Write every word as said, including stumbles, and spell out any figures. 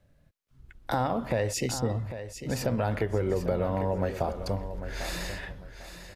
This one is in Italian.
Ah, ok, sì, sì. Mi sembra anche quello bello, non l'ho mai fatto.